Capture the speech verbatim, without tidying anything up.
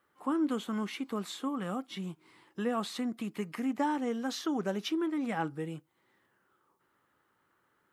Quando sono uscito al sole oggi le ho sentite gridare lassù dalle cime degli alberi.